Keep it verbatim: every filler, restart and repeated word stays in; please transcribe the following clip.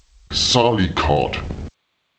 Sallycott.